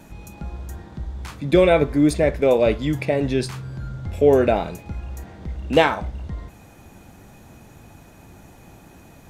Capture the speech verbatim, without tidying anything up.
If you don't have a gooseneck though, like you can just pour it on. Now,